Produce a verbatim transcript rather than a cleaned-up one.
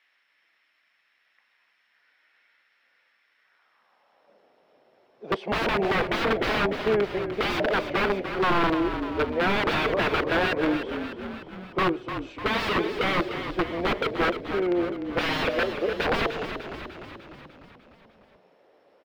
This morning we're really going to begin a journey through the narrative of a man whose, whose story is significant to the